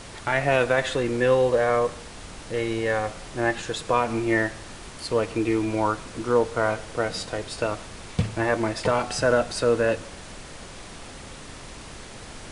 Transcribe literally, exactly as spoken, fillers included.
I have actually milled out a uh, an extra spot in here so I can do more drill press type stuff. I have my stop set up so that